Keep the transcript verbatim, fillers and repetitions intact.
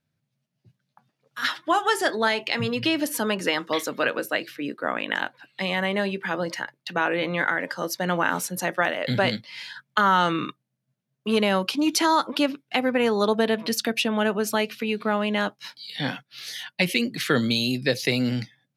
What was it like? I mean, you gave us some examples of what it was like for you growing up. And I know you probably talked about it in your article. It's been a while since I've read it. Mm-hmm. But, um, you know, can you tell, give everybody a little bit of description what it was like for you growing up? Yeah. I think for me, the thing